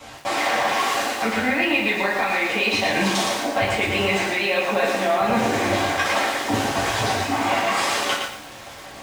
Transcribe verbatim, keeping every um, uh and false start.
I'm proving you could work on vacation by taking this video clip, John.